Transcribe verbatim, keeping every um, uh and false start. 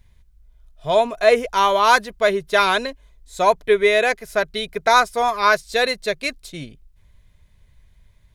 हम एहि आवाज पहिचान सॉफ्टवेयरक सटीकतासँ आश्चर्यचकित छी।